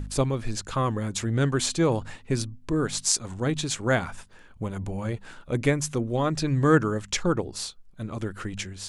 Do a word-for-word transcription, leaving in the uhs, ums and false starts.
Some of his comrades remember still his bursts of righteous wrath when a boy against the wanton murder of turtles and other creatures.